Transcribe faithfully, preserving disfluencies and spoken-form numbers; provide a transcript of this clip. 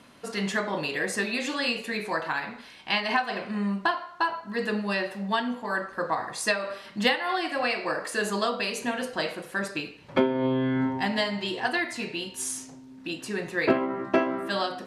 in triple meter, so usually three four time, and they have like a mm, bop, bop rhythm with one chord per bar. So generally the way it works is a low bass note is played for the first beat, and then the other two beats, beat two and three, fill out the